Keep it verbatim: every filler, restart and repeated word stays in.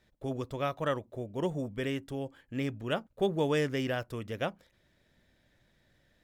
Kwoguo tugakora rũkũngũ rũhumbĩrĩtwo nĩ mbura, kwoguo wethe iratũ njega